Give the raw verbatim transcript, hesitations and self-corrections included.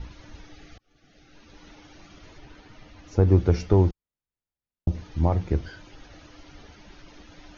Салют, а что у тебя маркет?